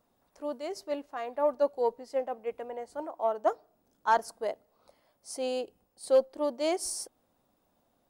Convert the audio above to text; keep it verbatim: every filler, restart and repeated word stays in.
Through this we will find out the coefficient of determination or the R square. See, so through this